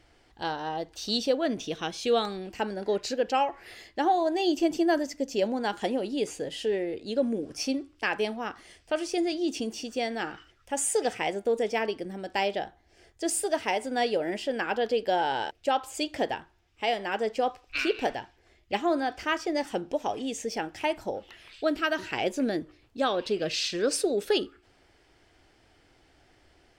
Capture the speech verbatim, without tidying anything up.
呃，提一些问题哈，希望他们能够支个招。然后那一天听到的这个节目呢，很有意思，是一个母亲打电话，她说现在疫情期间呢，她四个孩子都在家里跟他们待着。这四个孩子呢，有人是拿着这个 job seeker 的，还有拿着 job keeper 的。然后呢，她现在很不好意思，想开口问她的孩子们要这个食宿费。